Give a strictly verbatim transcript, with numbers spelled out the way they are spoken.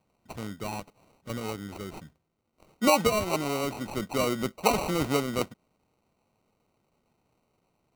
to adopt an organization. Not that I want a relationship, Joe. The question is whether the